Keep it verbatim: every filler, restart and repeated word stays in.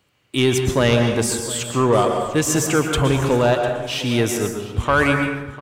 is playing this screw up. This sister of Toni Collette, she is a party